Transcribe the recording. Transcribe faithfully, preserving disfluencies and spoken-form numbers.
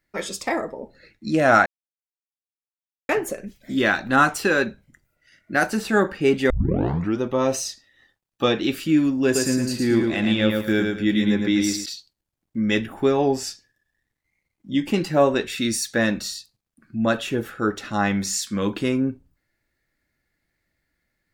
It's just terrible. Yeah. Benson. Yeah, not to not to throw Pedro under the bus, but if you listen, listen to, to any, any of the Beauty and the Beast mid-quills, you can tell that she's spent much of her time smoking.